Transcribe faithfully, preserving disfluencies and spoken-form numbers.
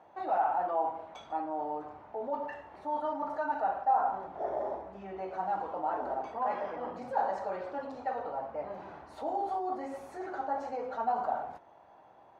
例えばあのあの思想像もつかなかった理由で叶うこともあるからって書いたけど、実は私これ人に聞いたことがあって、想像を絶する形で叶うから。